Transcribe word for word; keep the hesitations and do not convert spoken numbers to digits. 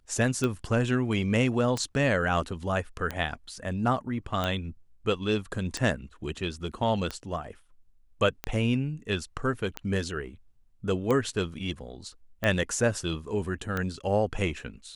sense of pleasure we may well spare out of life perhaps, and not repine, but live content, which is the calmest life. But pain is perfect misery, the worst of evils, and excessive overturns all patience.